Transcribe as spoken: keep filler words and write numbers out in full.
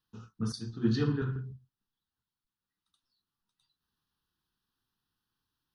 на святую землю.